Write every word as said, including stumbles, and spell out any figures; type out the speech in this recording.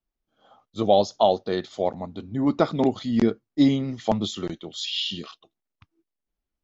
Zoals altijd vormen de nieuwe technologieën een van de sleutels hiertoe.